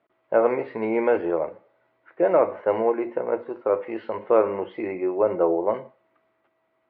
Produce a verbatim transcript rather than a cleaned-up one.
Aɣmis n yimaziɣen, efk-aneɣ-d tamuɣli tamatut ɣef yisenfaren n usideg n wanda wwḍen.